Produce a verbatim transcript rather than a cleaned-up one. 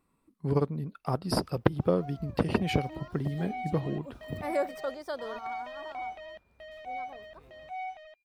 wurden in Addis Abeba wegen technischer Probleme überholt.